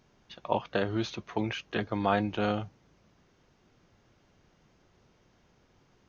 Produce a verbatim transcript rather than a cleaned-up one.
auch der höchste Punkt der Gemeinde